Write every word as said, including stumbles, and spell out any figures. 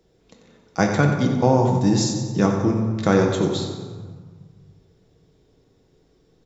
I can't eat all of this Ya Kun Kaya Toast